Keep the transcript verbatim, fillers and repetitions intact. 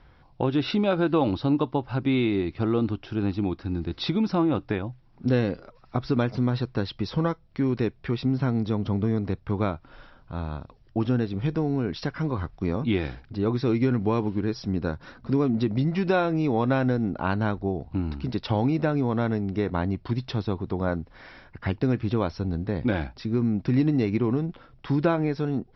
어제 심야회동 선거법 합의 결론 도출해내지 못했는데 지금 상황이 어때요? 네, 앞서 말씀하셨다시피 손학규 대표, 심상정, 정동영 대표가 아, 오전에 지금 회동을 시작한 것 같고요. 예. 이제 여기서 의견을 모아보기로 했습니다. 그동안 이제 민주당이 원하는 안하고 음. 특히 이제 정의당이 원하는 게 많이 부딪혀서 그동안 갈등을 빚어왔었는데 네. 지금 들리는 얘기로는 두 당에서는